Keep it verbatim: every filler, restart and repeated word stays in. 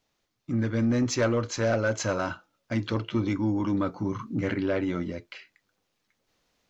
Independentzia lortzea latza da, aitortu digu burumakur gerrilari ohiak.